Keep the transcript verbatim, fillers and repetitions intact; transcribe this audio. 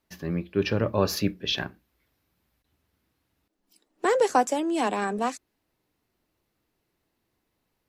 سیستمیک دچار آسیب بشن. من به خاطر میارم وقت